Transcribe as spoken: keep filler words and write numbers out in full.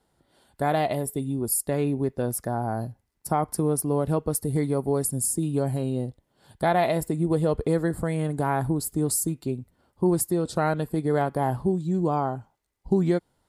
God, I ask that you would stay with us, God. Talk to us, Lord. Help us to hear your voice and see your hand. God, I ask that you would help every friend, God, who's still seeking, who is still trying to figure out, God, who you are, who you're,